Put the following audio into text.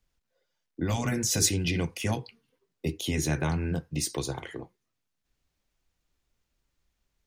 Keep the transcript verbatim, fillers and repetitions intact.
Lawrence si inginocchiò e chiese ad Anne di sposarlo.